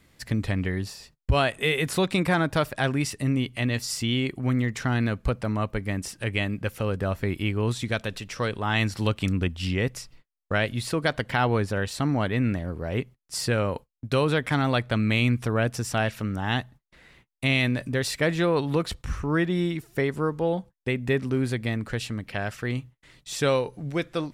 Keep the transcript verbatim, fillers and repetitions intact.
contenders. But it's looking kind of tough, at least in the N F C, when you're trying to put them up against, again, the Philadelphia Eagles. You got the Detroit Lions looking legit, right? You still got the Cowboys that are somewhat in there, right? So those are kind of like the main threats aside from that. And their schedule looks pretty favorable. They did lose, again, Christian McCaffrey. So with the